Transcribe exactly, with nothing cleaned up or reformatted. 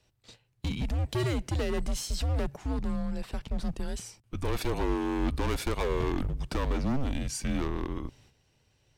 Et donc, quelle a été la, la décision de la Cour dans l'affaire qui nous intéresse ? Dans l'affaire, euh, dans l'affaire euh, le boutin Amazon, et c'est... Euh...